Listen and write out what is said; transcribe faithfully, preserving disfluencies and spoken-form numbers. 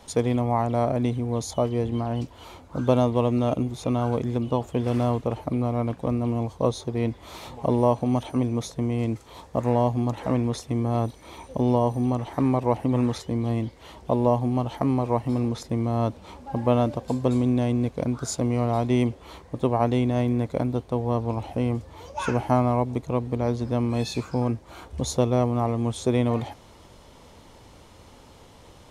المرسلين وعلى آله وأصحابه أجمعين. ربنا ظلمنا أنفسنا وإن لم تغفر لنا وترحمنا لنكونن من الخاسرين. اللهم ارحم المسلمين، اللهم ارحم المسلمات، اللهم ارحم من رحم المسلمين، اللهم ارحم من رحم المسلمات. ربنا تقبل منا إنك أنت السميع العليم وتب علينا إنك أنت التواب الرحيم. سبحان ربك رب العزة عما يصفون والسلام على المرسلين والحمد